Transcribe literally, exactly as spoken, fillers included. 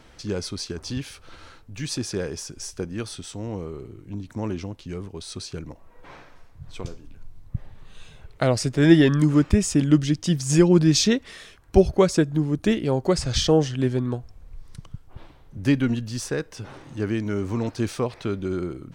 associatif du C C A S, c'est-à-dire ce sont euh, uniquement les gens qui œuvrent socialement sur la ville. Alors cette année, il y a une nouveauté, c'est l'objectif zéro déchet. Pourquoi cette nouveauté et en quoi ça change l'événement ? Dès deux mille dix-sept, il y avait une volonté forte de,